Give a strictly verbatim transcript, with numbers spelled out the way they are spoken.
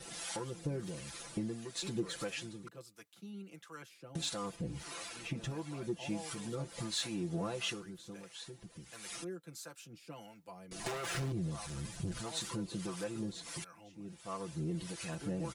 On the third day, in the midst of expressions of because of the keen interest shown stopping, she told me that she could not conceive why I showed her so much sympathy, and the clear conception shown by her opinion of her in consequence of the readiness she had followed me into the cafe.